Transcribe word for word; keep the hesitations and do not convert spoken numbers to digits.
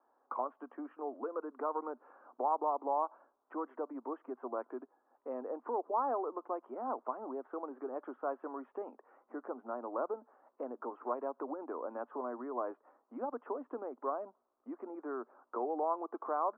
constitutional, limited government, blah, blah, blah. George W. Bush gets elected, and, and for a while it looked like, yeah, finally we have someone who's going to exercise some restraint. Here comes nine eleven, and it goes right out the window, and that's when I realized, you have a choice to make, Brian. You can either go along with the crowd